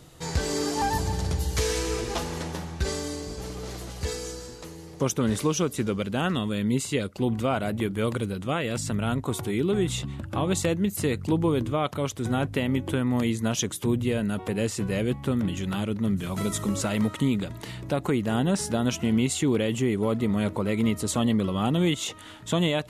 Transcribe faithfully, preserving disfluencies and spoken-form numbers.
Poštovani slušalci, dobar dan, ovo je emisija Klub dva Radio Beograda dva, ja sam Ranko Stojilović, a ove sedmice Klubove dva, kao što znate, emitujemo iz našeg studija na pedeset devetom Međunarodnom Beogradskom sajmu knjiga. Tako i danas, današnju emisiju uređuje i vodi moja koleginica Sonja Milovanović. Sonja, ja